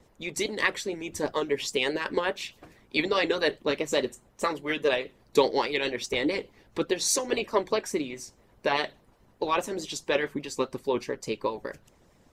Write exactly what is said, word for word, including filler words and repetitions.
you didn't actually need to understand that much, even though I know that, like I said, it sounds weird that I don't want you to understand it, but there's so many complexities that a lot of times it's just better if we just let the flowchart take over.